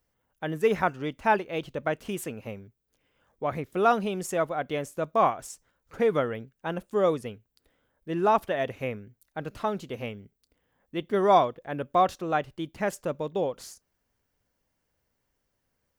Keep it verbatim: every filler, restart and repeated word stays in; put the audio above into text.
and they had retaliated by teasing him, while he flung himself against the bars, quivering and frozen. They laughed at him and taunted him. They growled and barked like detestable dogs.